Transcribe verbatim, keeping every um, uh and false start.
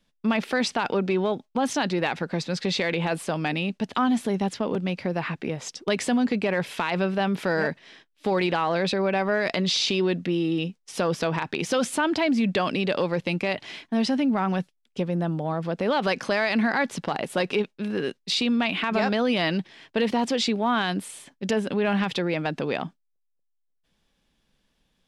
my first thought would be, well, let's not do that for Christmas because she already has so many. But honestly, that's what would make her the happiest. Like someone could get her five of them for forty dollars or whatever, and she would be so, so happy. So sometimes you don't need to overthink it. And there's nothing wrong with giving them more of what they love. Like Clara and her art supplies. Like if the, she might have yep. a million, but if that's what she wants, it doesn't, we don't have to reinvent the wheel.